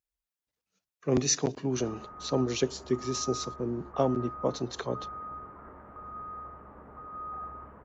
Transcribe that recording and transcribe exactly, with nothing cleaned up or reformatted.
From this conclusion, some reject the existence of an omnipotent God.